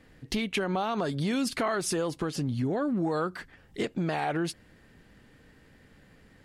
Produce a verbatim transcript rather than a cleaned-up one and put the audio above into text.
Teacher mom, a used car salesperson, your work, it matters.